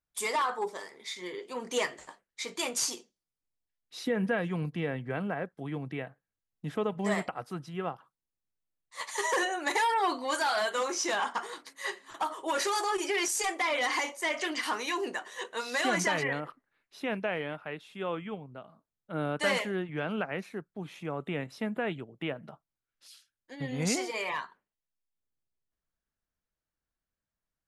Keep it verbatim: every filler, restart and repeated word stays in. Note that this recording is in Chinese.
绝大部分是用电的，是电器。现在用电，原来不用电。你说的不会是对，打字机吧？没有那么古早的东西了。哦，我说的东西就是现代人还在正常用的，呃，没有像是，现代人，现代人还需要用的，呃，但对，是原来是不需要电，现在有电的。嗯，是诶，这样。